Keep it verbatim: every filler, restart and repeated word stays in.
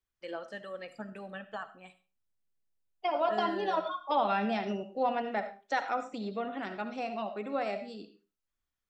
เดี๋ยวเราจะโดนในคอนโดมันปรับไงแต่ว่าเอตอนที่เราลออกออกอะเนี่ยหนูกลัวมันแบบจะเอาสีบนผนังกำแพงออกไปด้วยอะพี่